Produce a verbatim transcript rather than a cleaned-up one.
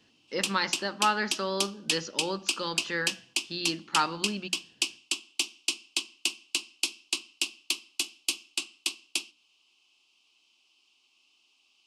If my stepfather sold this old sculpture, he'd probably be...